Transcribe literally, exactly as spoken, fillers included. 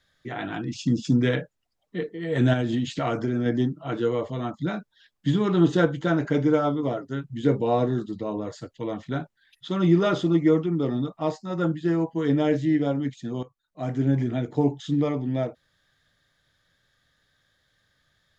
Yani hani işin içinde e, e, enerji, işte adrenalin acaba falan filan. Bizim orada mesela bir tane Kadir abi vardı. Bize bağırırdı dağlarsak falan filan. Sonra yıllar sonra gördüm ben onu. Aslında adam bize yok o enerjiyi vermek için, o adrenalin, hani korksunlar bunlar